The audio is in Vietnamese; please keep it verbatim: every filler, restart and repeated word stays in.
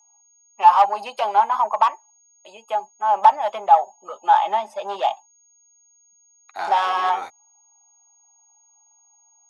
Là không, ở dưới chân nó nó không có bánh. Ở dưới chân, nó là bánh ở trên đầu, ngược lại nó sẽ như vậy. À, là